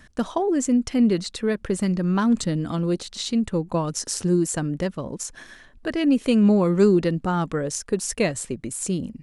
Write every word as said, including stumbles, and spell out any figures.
The hall is intended to represent a mountain on which the Shinto gods slew some devils, but anything more rude and barbarous could scarcely be seen.